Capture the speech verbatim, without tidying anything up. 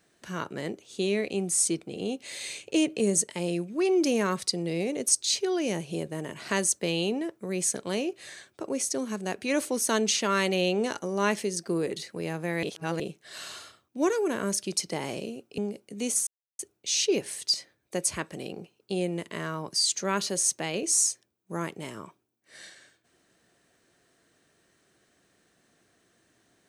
apartment here in Sydney. It is a windy afternoon. It's chillier here than it has been recently, but we still have that beautiful sun shining. Life is good. We are very healthy. What I want to ask you today, in this shift that's happening in our strata space right now.